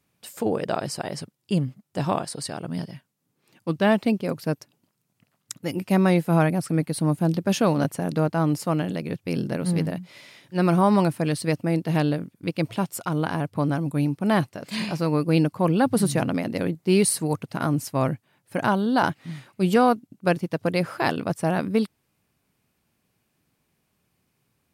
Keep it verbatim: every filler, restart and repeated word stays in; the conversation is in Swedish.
få idag i Sverige som inte har sociala medier. Och där tänker jag också att det kan man ju få höra ganska mycket som offentlig person. Att så här, du har ett ansvar när du lägger ut bilder och så vidare. Mm. När man har många följare så vet man ju inte heller vilken plats alla är på när de går in på nätet. Alltså gå in och kolla på sociala medier. Och det är ju svårt att ta ansvar för alla. Mm. Och jag började titta på det själv. Att så här, vilka